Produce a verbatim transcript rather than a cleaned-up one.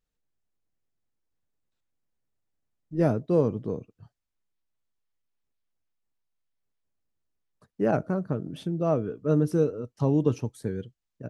Ya doğru doğru. Ya kankam şimdi abi ben mesela e, tavuğu da çok severim. Ya